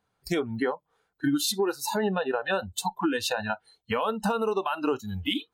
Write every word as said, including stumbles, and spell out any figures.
태우는겨. 그리고 시골에서 삼 일만 일하면 초콜릿이 아니라 연탄으로도 만들어주는디?